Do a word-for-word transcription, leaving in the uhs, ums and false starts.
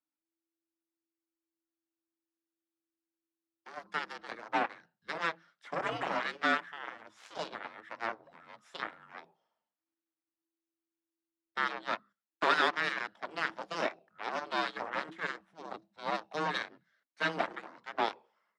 嗯，对对对，有道理。因为求生者应该是四个人是他五个人，四个人是吧？对对对，大家可以团队合作，然后呢，有人去负责勾引监管者，对吧？